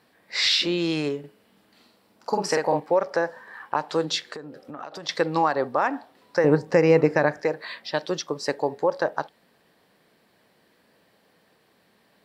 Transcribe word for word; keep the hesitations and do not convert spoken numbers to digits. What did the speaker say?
și cum se comportă atunci când, atunci când nu are bani, tărie de caracter, și atunci cum se comportă